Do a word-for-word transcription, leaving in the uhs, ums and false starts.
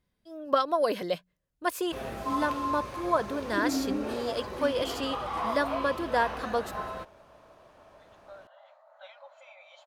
ꯕ ꯑꯃ ꯑꯣꯏꯍꯜꯂꯦ꯫ ꯃꯁꯤ ꯂꯝ ꯃꯄꯨ ꯑꯗꯨꯅ ꯁꯤꯟꯃꯤ ꯑꯩꯈꯣꯏ ꯑꯁꯤ ꯂꯝ ꯑꯗꯨꯗ ꯊꯕꯛ